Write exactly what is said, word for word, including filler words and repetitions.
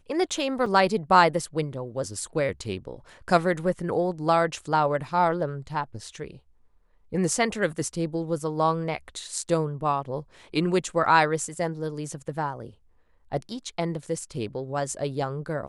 In the chamber lighted by this window was a square table, covered with an old large-flowered Haarlem tapestry. In the center of this table was a long-necked stone bottle, in which were irises and lilies of the valley. At each end of this table was a young girl.